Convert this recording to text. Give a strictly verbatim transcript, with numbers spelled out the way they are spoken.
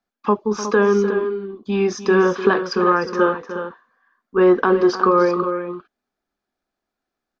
Popplestone used a flexor writer with underscoring.